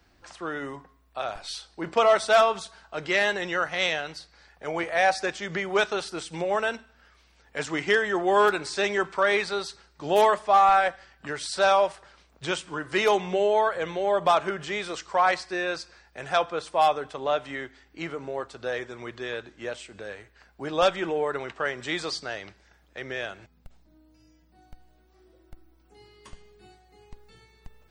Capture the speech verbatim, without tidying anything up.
through us. We put ourselves again in your hands, and we ask that you be with us this morning as we hear your word and sing your praises. Glorify yourself. Just reveal more and more about who Jesus Christ is, and help us, Father, to love you even more today than we did yesterday. We love you, Lord, and we pray in Jesus' name. Amen.